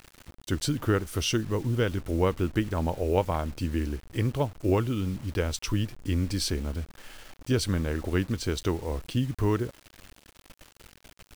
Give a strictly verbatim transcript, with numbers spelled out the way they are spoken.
Et stykke tid kørte et forsøg, hvor udvalgte brugere er blevet bedt om at overveje, om de ville ændre ordlyden i deres tweet, inden de sender det. De har simpelthen en algoritme til at stå og kigge på det.